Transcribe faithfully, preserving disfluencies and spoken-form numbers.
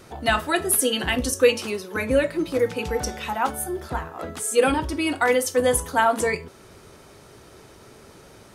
Now for the scene, I'm just going to use regular computer paper to cut out some clouds. You don't have to be an artist for this. Clouds are